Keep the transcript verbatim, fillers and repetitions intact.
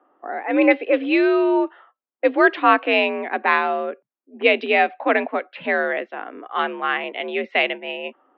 I mean, if if you if we're talking about the idea of quote unquote terrorism online, and you say to me,